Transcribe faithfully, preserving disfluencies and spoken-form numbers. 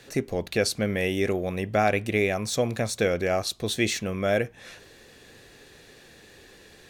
till podcast med mig, Ronny Berggren, som kan stödjas på Swish-nummer